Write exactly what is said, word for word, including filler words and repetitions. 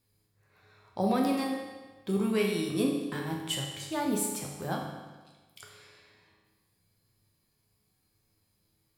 어머니는 노르웨이인인 아마추어 피아니스트였고요.